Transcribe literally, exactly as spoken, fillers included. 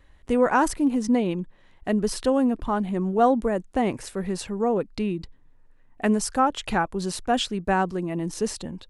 They were asking his name and bestowing upon him well-bred thanks for his heroic deed, and the Scotch cap was especially babbling and insistent.